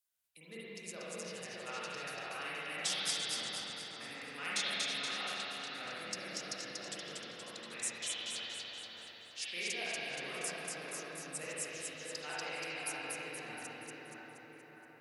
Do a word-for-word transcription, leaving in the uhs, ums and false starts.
Inmitten dieser Unsicherheit brachte der Verein Menschen zusammen, eine Gemeinschaft, die dahinter auf dem Meisterschutz. Später, im Jahr neunzehnhundertsechsundsechzig, trat er in die